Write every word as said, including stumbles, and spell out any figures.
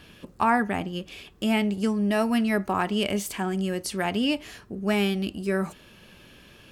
are ready. And you'll know when your body is telling you it's ready when you're